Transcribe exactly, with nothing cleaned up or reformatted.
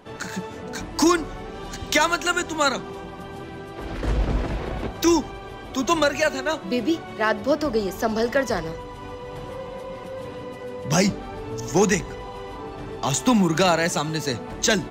खून? क्या मतलब है तुम्हारा? तू तू तो मर गया था ना? बेबी रात बहुत हो गई है, संभल कर जाना। भाई वो देख, आज तो मुर्गा आ रहा है सामने से, चल।